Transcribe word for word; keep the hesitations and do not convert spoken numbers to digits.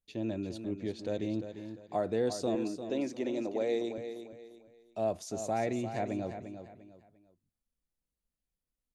and this group you're studying, are there some things getting in the way of society having a